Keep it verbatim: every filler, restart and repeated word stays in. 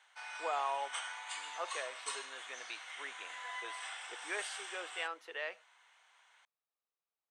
Well, okay, so then there's going to be three games. Because if U S C goes down today,